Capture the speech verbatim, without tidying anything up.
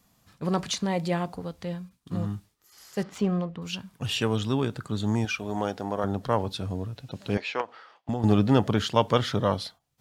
Вона починає дякувати. Ну, Мгм. Це цінно дуже. А ще важливо, я так розумію, що ви маєте моральне право це говорити. Тобто, якщо умовно людина прийшла перший раз,